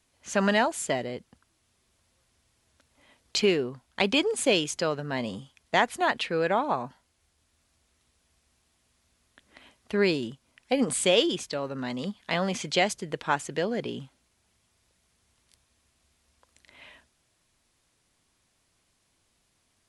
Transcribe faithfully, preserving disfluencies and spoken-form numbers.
Someone else said it. Two. I didn't say he stole the money. That's not true at all. Three. I didn't say he stole the money. I only suggested the possibility.